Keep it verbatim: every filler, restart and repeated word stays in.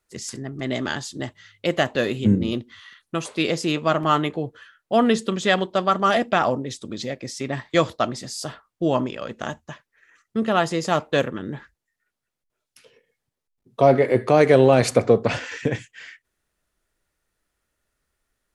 sinne menemään sinne etätöihin, mm. niin nosti esiin varmaan niin kuin onnistumisia, mutta varmaan epäonnistumisiakin siinä johtamisessa huomioita, että minkälaisia sä oot törmännyt? Kaike, kaikenlaista tota,